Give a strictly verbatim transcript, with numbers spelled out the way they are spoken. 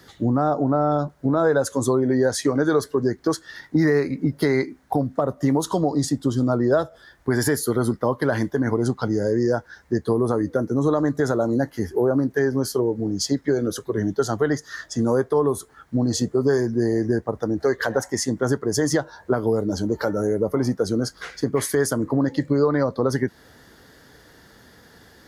una, una, una de las consolidaciones de los proyectos y, de, y que compartimos como institucionalidad, pues es esto, el resultado que la gente mejore su calidad de vida de todos los habitantes, no solamente de Salamina, que obviamente es nuestro municipio, de nuestro corregimiento de San Félix, sino de todos los municipios de, de, del departamento de Caldas, que siempre hace presencia la gobernación de Caldas. De verdad, felicitaciones siempre a ustedes, también como un equipo idóneo, a toda la Secretaría.